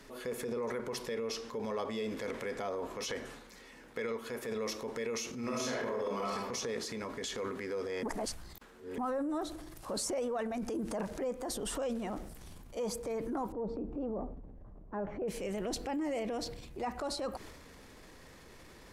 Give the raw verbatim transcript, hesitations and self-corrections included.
jefe de los reposteros como lo había interpretado José. Pero el jefe de los coperos no se acordó más de José, sino que se olvidó de él. Como vemos, José igualmente interpreta su sueño este, no positivo al jefe de los panaderos y las cosas ocurren.